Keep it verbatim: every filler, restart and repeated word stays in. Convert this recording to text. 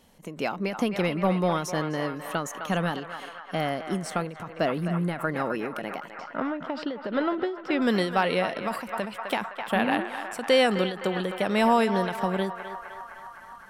Inte jag, men jag tänker mig bonbon, alltså en eh, fransk karamell eh, inslagen i papper. You never know what you're gonna get. Ja, men kanske lite. Men de byter ju meny varje, var sjätte vecka, tror jag där. Så att det är ändå lite olika. Men jag har ju mina favoriter.